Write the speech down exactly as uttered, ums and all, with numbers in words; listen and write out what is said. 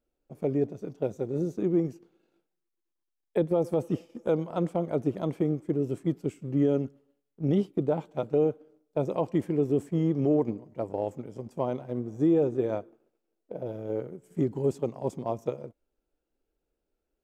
Man verliert das Interesse. Das ist übrigens etwas, was ich am Anfang, als ich anfing, Philosophie zu studieren, nicht gedacht hatte, dass auch die Philosophie Moden unterworfen ist, und zwar in einem sehr, sehr äh, viel größeren Ausmaße.